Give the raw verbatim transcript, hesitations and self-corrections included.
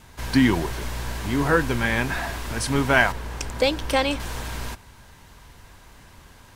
Deal with it. You heard the man. Let's move out. Thank you, Kenny.